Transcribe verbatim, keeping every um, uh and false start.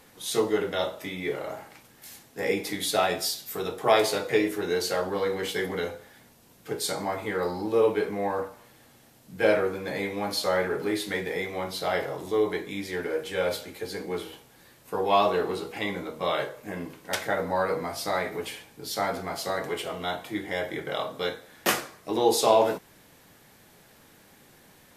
so good about the uh, the A two sights. For the price I paid for this, I really wish they would have put something on here a little bit more better than the A one sight, or at least made the A one sight a little bit easier to adjust, because it was, for a while there, it was a pain in the butt, and I kind of marred up my sight, which the sides of my sight, which I'm not too happy about, but a little solvent